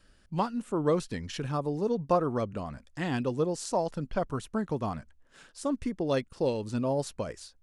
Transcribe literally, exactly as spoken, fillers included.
Mutton for roasting should have a little butter rubbed on it and a little salt and pepper sprinkled on it. Some people like cloves and allspice.